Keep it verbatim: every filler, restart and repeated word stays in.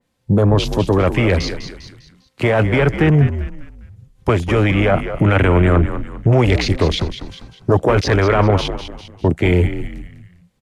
Vemos fotografías que advierten, pues yo diría, una reunión muy exitosa, lo cual celebramos porque